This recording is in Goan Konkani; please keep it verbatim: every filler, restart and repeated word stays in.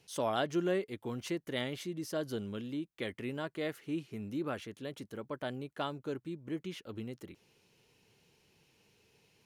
सोळा जुलय एकुणशे त्र्यायंशीं दिसा जल्मल्ली कॅटरीना कैफ ही हिंदी भाशेंतल्या चित्रपटांनी काम करपी ब्रिटीश अभिनेत्री.